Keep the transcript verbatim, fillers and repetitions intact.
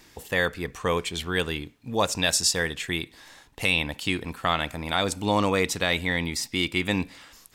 therapy approach is really what's necessary to treat pain, acute and chronic. I mean, I was blown away today hearing you speak. Even